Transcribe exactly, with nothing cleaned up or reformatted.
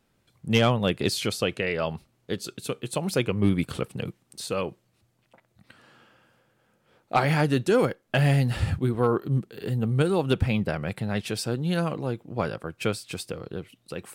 You know, like it's just like a um, it's it's it's almost like a movie cliff note. So I had to do it, and we were in the middle of the pandemic, and I just said, you know, like whatever, just just do it. It was like